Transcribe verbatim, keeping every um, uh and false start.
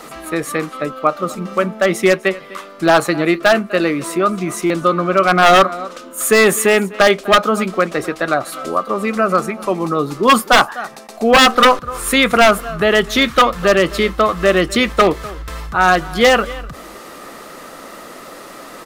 sesenta y cuatro cincuenta y siete. La señorita en televisión diciendo número ganador sesenta y cuatro cincuenta y siete. Las cuatro cifras así como nos gusta. Cuatro cifras derechito, derechito, derechito. Ayer